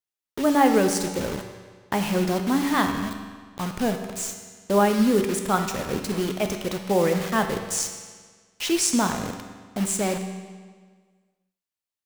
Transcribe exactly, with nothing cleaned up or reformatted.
When I rose to go, I held out my hand, on purpose, though I knew it was contrary to the etiquette of foreign habits. She smiled and said,